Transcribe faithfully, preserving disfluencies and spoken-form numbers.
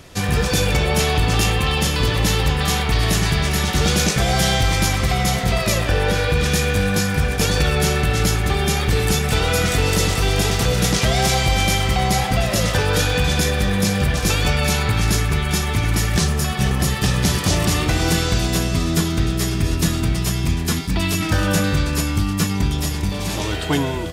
Twin